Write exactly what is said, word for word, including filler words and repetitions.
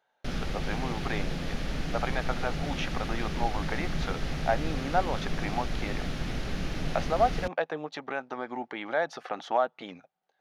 напрямую в брендинге. Например, когда Gucci продает новую коллекцию, они не наносят клеймо Kering. Основателем этой мультибрендовой группы является Франсуа Пино.